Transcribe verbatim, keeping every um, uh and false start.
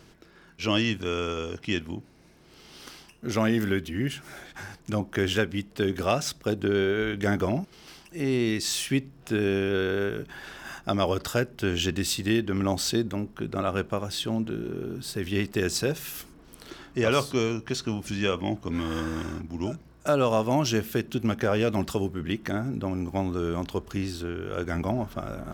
Jean-Yves, euh, qui êtes-vous ? Jean-Yves Ledu. Donc, euh, j'habite Grasse, près de Guingamp. Et suite euh, à ma retraite, j'ai décidé de me lancer donc, dans la réparation de ces vieilles T S F. Et alors, que, qu'est-ce que vous faisiez avant comme euh, boulot ? Alors avant, j'ai fait toute ma carrière dans le travaux publics, hein, dans une grande entreprise à Guingamp, enfin